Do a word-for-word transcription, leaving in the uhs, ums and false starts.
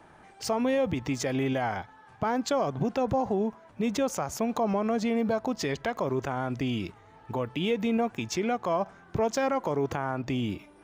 समय बीती चलिला। पांच अद्भुत बहु निज शाशुक मन जिणिबाकू चेष्टा करुथांती। गोटिए दिन किछि लोक प्रचार करुथांती।